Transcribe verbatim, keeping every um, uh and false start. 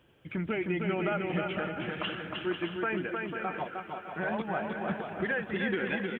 You completely ignore that picture. We've explained it. We don't see you do it.